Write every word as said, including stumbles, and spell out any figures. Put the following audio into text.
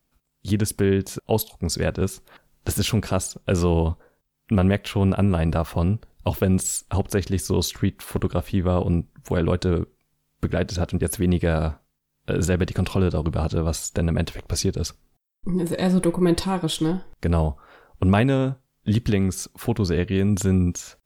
jedes Bild ausdruckenswert ist. Das ist schon krass. Also man merkt schon Anleihen davon, auch wenn es hauptsächlich so Street-Fotografie war und wo er Leute begleitet hat und jetzt weniger äh, selber die Kontrolle darüber hatte, was denn im Endeffekt passiert ist. Das ist eher so dokumentarisch, ne? Genau. Und meine Lieblingsfotoserien sind